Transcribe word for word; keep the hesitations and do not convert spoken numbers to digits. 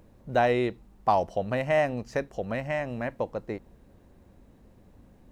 ไดร์เป่าผมให้แห้งเช็ดผมให้แห้งไหมปกติ